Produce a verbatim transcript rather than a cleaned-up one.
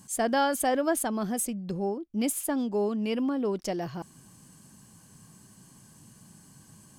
ಸದಾ ಸರ್ವಸಮಃ ಸಿದ್ಧೋ ನಿಸ್ಸಂಗೋ ನಿರ್ಮಲೋಽಚಲಃ।